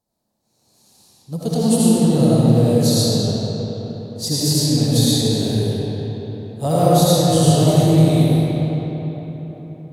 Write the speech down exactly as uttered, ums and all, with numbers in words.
Но потому что вина является сердцевиной Вселенной, а рабское желание